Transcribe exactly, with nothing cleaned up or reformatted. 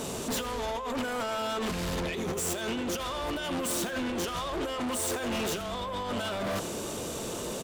جانم ای حسین جانم، حسین جانم، حسین جانم.